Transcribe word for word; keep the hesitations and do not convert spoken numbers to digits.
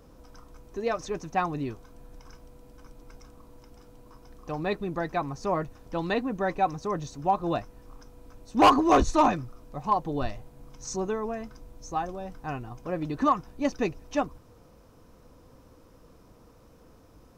To the outskirts of town with you. Don't make me break out my sword. Don't make me break out my sword. Just walk away. Just walk away this time! Or hop away. Slither away? Slide away? I don't know. Whatever you do. Come on! Yes, pig! Jump!